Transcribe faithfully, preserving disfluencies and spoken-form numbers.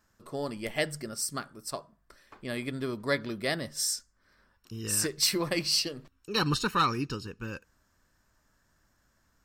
the corner, your head's going to smack the top. You know, you're going to do a Greg Louganis yeah. situation. Yeah, Mustafa Ali does it, but